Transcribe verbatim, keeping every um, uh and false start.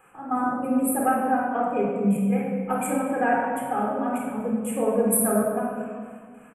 Ama bugün bir sabah kahvaltı ettim işte. Akşama kadar aç kaldım. Akşam da bir çorba, bir salata.